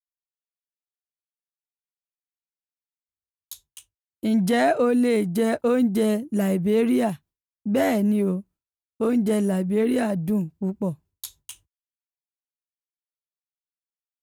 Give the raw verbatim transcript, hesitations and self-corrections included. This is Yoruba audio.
Ǹjẹ́ o lè jẹ oúnjẹ Liberia? Bẹ́ẹ̀ni o, oúnjẹ Liberia dùn púpọ̀.